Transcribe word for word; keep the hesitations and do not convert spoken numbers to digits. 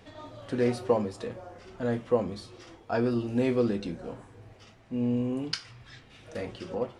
Today is promise day, and I promise I will never let you go. Mm. Thank you, boy.